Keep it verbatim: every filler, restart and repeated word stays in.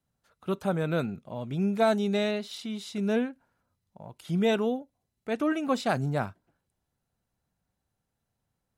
그렇다면은 어, 민간인의 시신을 어, 김해로 빼돌린 것이 아니냐.